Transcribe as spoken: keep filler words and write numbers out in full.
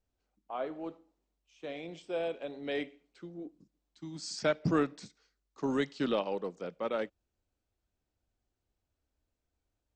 I would change that and make two two separate curricula out of that. But I